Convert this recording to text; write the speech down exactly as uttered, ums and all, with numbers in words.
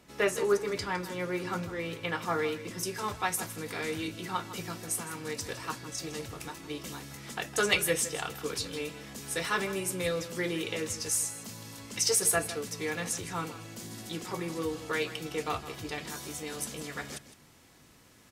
There's always going to be times when you're really hungry in a hurry because you can't buy stuff on the go, you, you can't pick up a sandwich that happens to be no FODMAP vegan, like, that doesn't exist yet unfortunately. So having these meals really is just, it's just essential, to be honest. You can't, you probably will break and give up if you don't have these meals in your repertoire.